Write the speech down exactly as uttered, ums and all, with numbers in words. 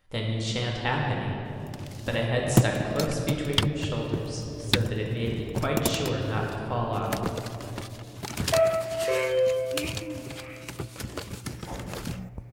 Then you shan't have any, but a head stuck close between your shoulders so that it may be quite sure not to fall off.